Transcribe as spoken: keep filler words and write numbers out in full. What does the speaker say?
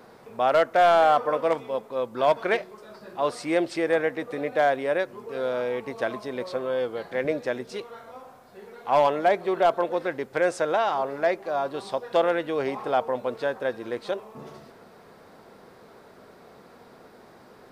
बारटा आपणकर ब्लॉक रे आ CMC area रे तीन टा एरिया रे एटी चली इलेक्शन ट्रेनिंग चली अनलाइक जो आपन को डिफरेंस है अनलाइक जो सत्तर रे जो होता पंचायत राज इलेक्शन